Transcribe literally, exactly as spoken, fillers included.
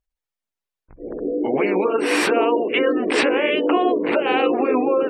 We were so entangled that we would